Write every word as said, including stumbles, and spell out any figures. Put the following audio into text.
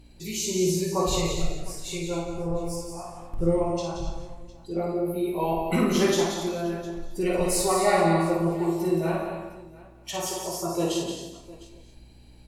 Oczywiście niezwykła księga, to jest księga proroctwa, prorocza, która mówi o rzeczach, które, które odsłaniają nam pewną kurtynę czasów ostatecznych.